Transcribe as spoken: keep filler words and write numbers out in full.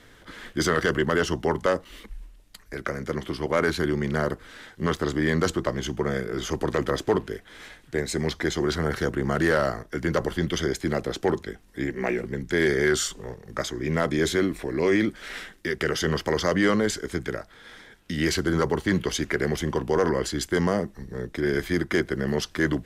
Y esa energía primaria soporta el calentar nuestros hogares, el iluminar nuestras viviendas, pero también supone, soporta el transporte. Pensemos que sobre esa energía primaria el treinta por ciento se destina al transporte, y mayormente es gasolina, diésel, fuel oil, eh, querosenos para los aviones, etcétera. Y ese treinta por ciento, si queremos incorporarlo al sistema, eh, quiere decir que tenemos que du-